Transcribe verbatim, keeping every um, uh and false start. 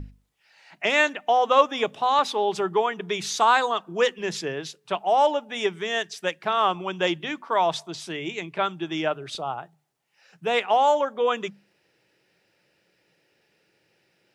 And although the apostles are going to be silent witnesses to all of the events that come when they do cross the sea and come to the other side, they all are going to